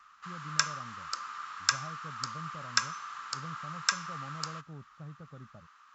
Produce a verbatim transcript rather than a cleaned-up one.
ଦିନର ରଙ୍ଗ, ଯାହା ଏକ ଜୀବନ୍ତ ରଙ୍ଗ ଏବଂ ସମସ୍ତଙ୍କ ମନୋବଳକୁ ଉତ୍ସାହିତ କରିପାରେ।